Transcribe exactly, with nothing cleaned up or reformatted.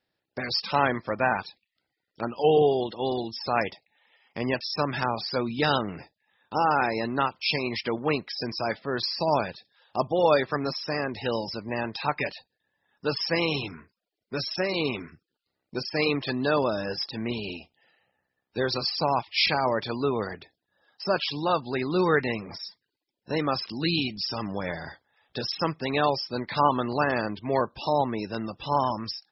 There's time for that. An old, old sight, and yet somehow so young. Aye, and not changed a wink since I first saw it, a boy from the sandhills of Nantucket. The same, the same, the same to Noah as to me. There's a soft shower to leeward. Such lovely leewardings. They must lead somewhere, to something else than common land, more palmy than the palms.